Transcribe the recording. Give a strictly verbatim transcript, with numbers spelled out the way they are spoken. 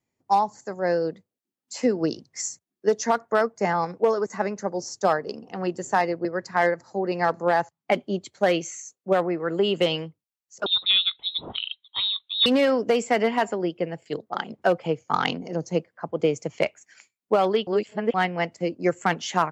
off the road two weeks. The truck broke down. Well, it was having trouble starting, and we decided we were tired of holding our breath at each place where we were leaving. So we knew, they said it has a leak in the fuel line. Okay, fine. It'll take a couple days to fix. Well, leak in the line went to your front shock.